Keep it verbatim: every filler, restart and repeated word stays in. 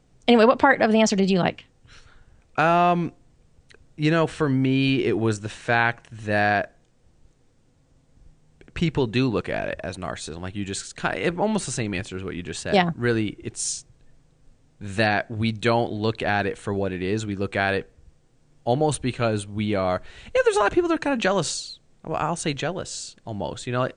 Anyway, what part of the answer did you like? Um, you know, for me, it was the fact that people do look at it as narcissism. Like you just kind of, almost the same answer as what you just said. Yeah. Really, it's that we don't look at it for what it is. We look at it almost because we are, yeah, there's a lot of people that are kind of jealous. Well, I'll say jealous almost, you know, like,